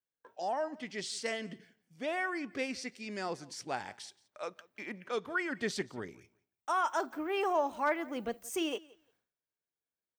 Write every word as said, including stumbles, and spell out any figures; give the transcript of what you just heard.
armed to just send very basic emails and Slacks. Uh, agree or disagree? Uh, agree wholeheartedly, but see,